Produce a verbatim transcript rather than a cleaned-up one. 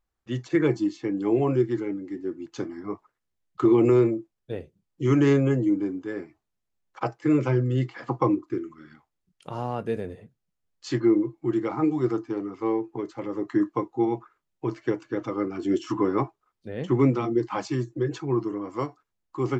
니체가 제시한 영혼회귀라는 개념이 있잖아요. 그거는 네. 윤회는 윤회인데 같은 삶이 계속 반복되는 거예요. 아, 네네네. 지금 우리가 한국에서 태어나서 뭐 자라서 교육받고 어떻게 어떻게 하다가 나중에 죽어요. 네. 죽은 다음에 다시 맨 처음으로 돌아가서 그것을